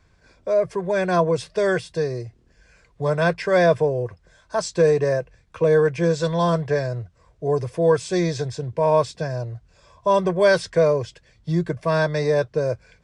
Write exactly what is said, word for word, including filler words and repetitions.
Uh, for when I was thirsty. When I traveled, I stayed at Claridge's in London or the Four Seasons in Boston. On the West Coast, you could find me at the